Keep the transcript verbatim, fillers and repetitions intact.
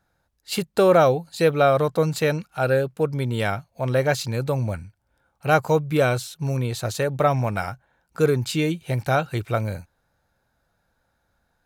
चित्तौड़आव जेब्ला रतन सेन आरो पद्मिनिया अनलायगासिनो दंमोन, राघव ब्यास मुंनि सासे ब्राह्मणआ गोरोन्थियै हेंथा हैफ्लाङो।